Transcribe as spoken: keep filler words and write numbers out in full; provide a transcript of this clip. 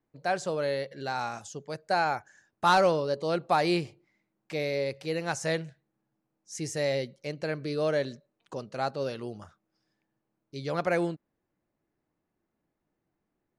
sobre la supuesta paro de todo el país que quieren hacer si se entra en vigor el contrato de Luma. Y yo me pregunto,